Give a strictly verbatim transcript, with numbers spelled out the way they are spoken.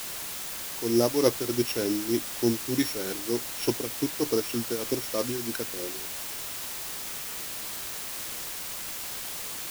Collabora per decenni con Turi Ferro, soprattutto presso il Teatro Stabile di Catania.